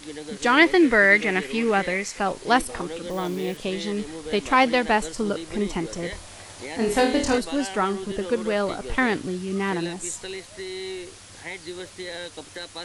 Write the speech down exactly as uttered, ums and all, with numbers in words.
Jonathan Burge and a few others felt less comfortable on the occasion. They tried their best to look contented. And so the toast was drunk with a goodwill apparently unanimous.